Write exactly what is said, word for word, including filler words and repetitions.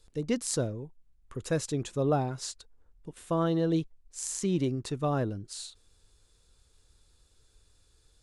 They did so, protesting to the last, but finally ceding to violence.